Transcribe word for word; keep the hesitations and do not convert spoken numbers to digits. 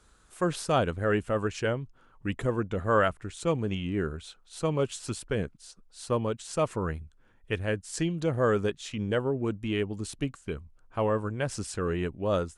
First sight of Harry Feversham, recovered to her after so many years, so much suspense, so much suffering. It had seemed to her that she never would be able to speak them, however necessary it was